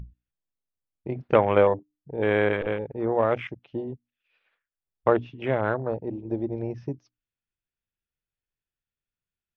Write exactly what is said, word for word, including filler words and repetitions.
Então, Léo, é, eu acho que porte de arma, ele não deveria nem ser. dis-